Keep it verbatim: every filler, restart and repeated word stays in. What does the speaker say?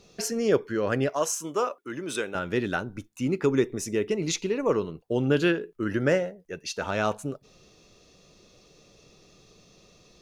tersini yapıyor. Hani aslında ölüm üzerinden verilen, bittiğini kabul etmesi gereken ilişkileri var onun. Onları ölüme ya da işte hayatın